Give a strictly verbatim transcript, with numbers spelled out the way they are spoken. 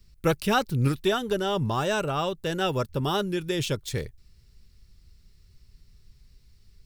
પ્રખ્યાત નૃત્યાંગના માયા રાવ તેના વર્તમાન નિર્દેશક છે.